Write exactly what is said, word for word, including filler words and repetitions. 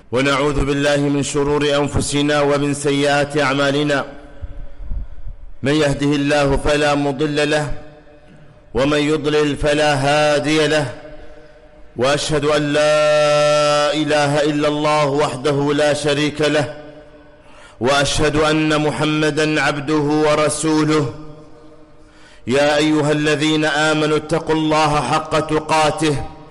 ونعوذ بالله من شرور أنفسنا ومن سيئات أعمالنا، من يهده الله فلا مضل له ومن يضلل فلا هادي له، وأشهد أن لا إله إلا الله وحده لا شريك له، وأشهد أن محمدًا عبده ورسوله. يا أيها الذين آمنوا اتقوا الله حق تقاته